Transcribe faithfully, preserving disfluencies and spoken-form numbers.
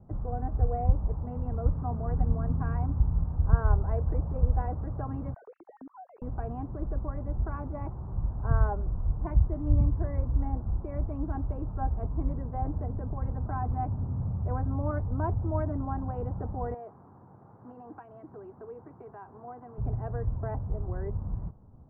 It's blown us away. It's made me emotional more than one time. Um, I appreciate you guys for so many different reasons. You financially supported this project, um, texted me encouragement, shared things on Facebook, attended events that supported the project. There was more, much more than one way to support it, meaning financially. So we appreciate that more than we can ever express in words.